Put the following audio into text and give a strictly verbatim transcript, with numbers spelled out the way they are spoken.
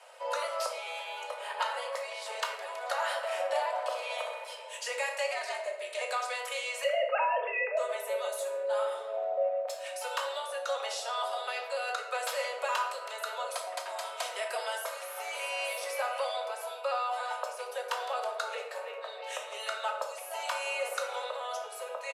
J'ai capté que j'étais piqué quand je maîtrisais tous mes émotions. Ce moment c'est trop méchant. Oh my god, dépassé par toutes mes émotions. Y'a comme un souci, juste avant on passe son bord. Ils sont très pour moi dans tous les cas. Il m'a poussé, et ce moment je peux sauter.